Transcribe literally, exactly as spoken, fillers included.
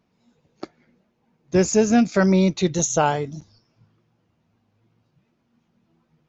This isn't for me to decide.